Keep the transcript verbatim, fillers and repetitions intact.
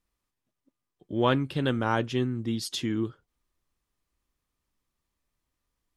One can imagine these two